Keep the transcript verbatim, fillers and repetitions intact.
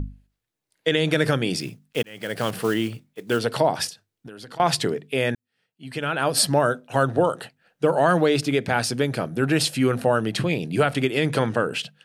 It ain't going to come easy. It ain't going to come free. It, there's a cost. There's a cost to it. And you cannot outsmart hard work. There are ways to get passive income. They're just few and far in between. You have to get income first.